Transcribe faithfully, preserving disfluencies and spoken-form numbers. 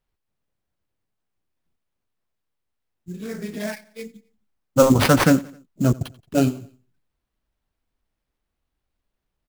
ده مسلسل ده مسلسل